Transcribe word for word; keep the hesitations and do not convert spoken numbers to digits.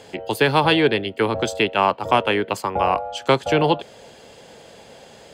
個性派俳優で人気を博していた高畑優太さんが宿泊中のホテル